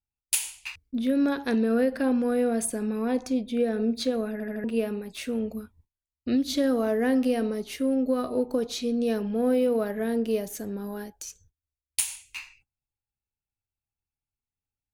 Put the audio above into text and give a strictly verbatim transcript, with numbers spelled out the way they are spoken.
Juma ameweka moyo wa samawati juu ya mche wa rangi ya machungwa. Mche wa rangi ya machungwa uko chini ya moyo wa rangi ya samawati.